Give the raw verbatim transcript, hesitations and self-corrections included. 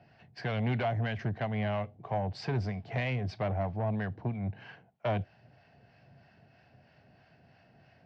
He's got a new documentary coming out called Citizen K. It's about how Vladimir Putin uh,